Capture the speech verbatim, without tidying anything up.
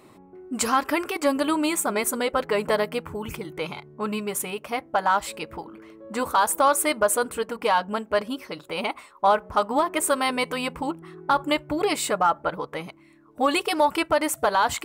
झारखंड के जंगलों में समय समय पर कई तरह के फूल खिलते हैं। उन्हीं में से एक है पलाश के फूल, जो खासतौर से बसंत ऋतु के आगमन पर ही खिलते हैं और फगुआ के समय में तो ये फूल अपने पूरे शबाब पर होते हैं। होली के मौके पर इस पलाश